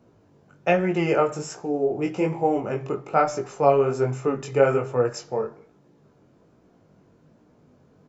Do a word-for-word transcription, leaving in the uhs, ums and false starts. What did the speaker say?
Every day after school, we came home and put plastic flowers and fruit together for export.